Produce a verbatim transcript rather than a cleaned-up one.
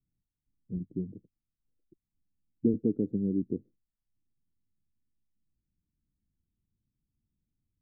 Entiendo. Le toca, señorita.